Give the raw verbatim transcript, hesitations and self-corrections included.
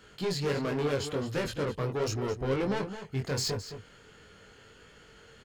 της Γερμανίας στον Δεύτερο Παγκόσμιο Πόλεμο ήταν σε